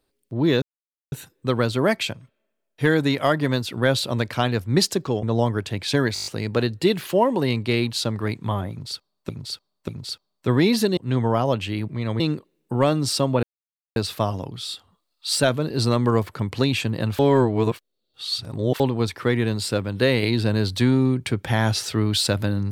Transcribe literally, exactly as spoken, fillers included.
with the resurrection. Here the arguments rest on the kind of mystical no longer take seriously, but it did formerly engage some great minds. Things, things. The reason in numerology, you know, runs somewhat as follows. Seven is the number of completion, and four with a and the world was created in seven days and is due to pass through seven